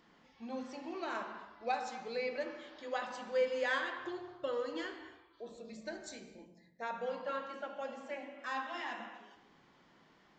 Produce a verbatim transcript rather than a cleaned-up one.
no singular. O artigo, lembra que o artigo ele acompanha o substantivo, tá bom? Então aqui só pode ser a goiaba.